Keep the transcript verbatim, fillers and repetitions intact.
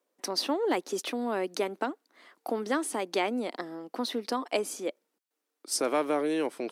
Attention, la question euh, gagne-pain. Combien ça gagne un consultant S I A ? Ça va varier en fonction